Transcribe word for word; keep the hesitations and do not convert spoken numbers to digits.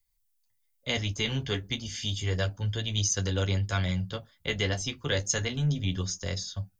È ritenuto il più difficile dal punto di vista dell'orientamento e della sicurezza dell'individuo stesso.